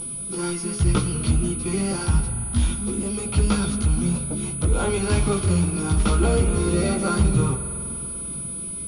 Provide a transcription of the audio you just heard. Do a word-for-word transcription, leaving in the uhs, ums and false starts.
Guys are saying, can you pay up? Will you make love to me? You got me like cocaine, I follow you wherever you go.